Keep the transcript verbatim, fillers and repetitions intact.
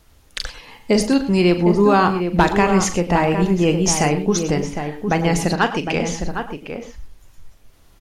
Ez dut nire burua bakarrizketa egile gisa ikusten, baina zergatik ez?